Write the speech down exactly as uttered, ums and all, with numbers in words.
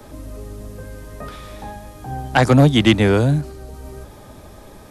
Ai có nói gì đi nữa